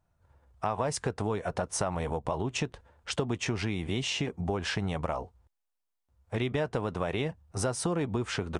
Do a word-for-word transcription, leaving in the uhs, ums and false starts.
А Васька твой от отца моего получит, чтобы чужие вещи больше не брал. Ребята во дворе, за ссорой бывших друзей,